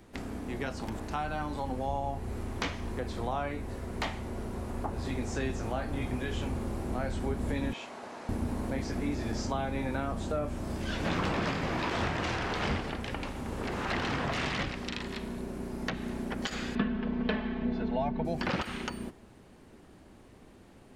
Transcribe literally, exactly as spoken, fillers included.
You've got some tie downs on the wall. You've got your light. As you can see, it's in light new condition. Nice wood finish. Makes it easy to slide in and out stuff. This is lockable.